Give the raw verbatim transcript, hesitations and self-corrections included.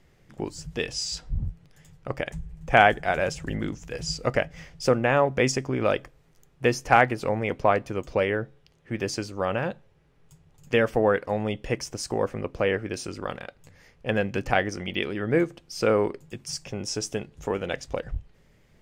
equals this. Okay, tag at s remove this. Okay, so now basically like this tag is only applied to the player who this is run at. Therefore, it only picks the score from the player who this is run at. And then the tag is immediately removed, so it's consistent for the next player.